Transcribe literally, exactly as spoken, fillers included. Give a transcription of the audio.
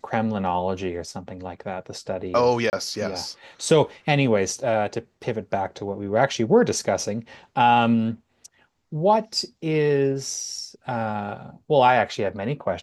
Kremlinology or something like that, the study. Oh, yes, yes. Yeah. So anyways, uh, to pivot back to what we were actually were discussing, um, what is, uh, well, I actually have many questions.